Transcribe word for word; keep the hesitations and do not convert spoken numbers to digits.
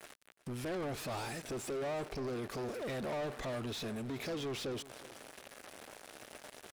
verify that they are political and are partisan. And because they're so